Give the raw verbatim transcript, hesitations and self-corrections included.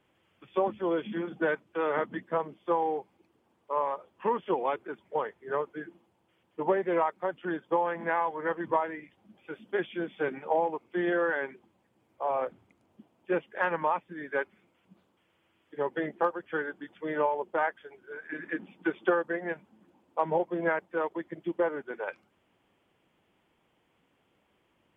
the social issues that uh, have become so uh, crucial at this point. You know, the, the way that our country is going now, with everybody suspicious and all the fear and uh, just animosity that's, you know, being perpetrated between all the factions, it, it's disturbing, and I'm hoping that uh, we can do better than that.